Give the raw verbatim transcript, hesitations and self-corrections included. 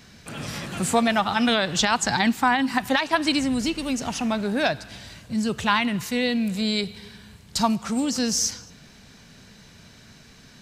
Bevor mir noch andere Scherze einfallen, vielleicht haben Sie diese Musik übrigens auch schon mal gehört, in so kleinen Filmen wie Tom Cruises